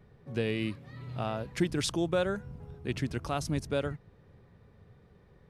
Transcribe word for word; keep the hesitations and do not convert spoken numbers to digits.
They uh, treat their school better, they treat their classmates better.